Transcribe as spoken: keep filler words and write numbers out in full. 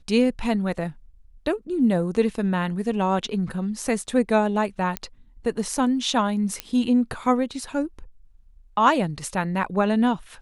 Dear Penwether, don't you know that if a man with a large income says to a girl like that, that the sun shines, he encourages hope? I understand that well enough.